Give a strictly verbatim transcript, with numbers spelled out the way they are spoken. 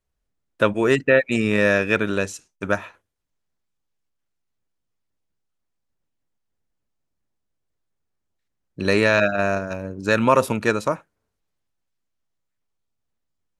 طب وايه تاني آه، غير السباحة؟ اللي هي آه، زي الماراثون كده، صح؟